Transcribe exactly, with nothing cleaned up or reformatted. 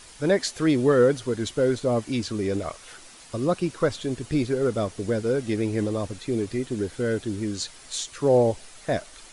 The next three words were disposed of easily enough. A lucky question to Peter about the weather, giving him an opportunity to refer to his straw hat.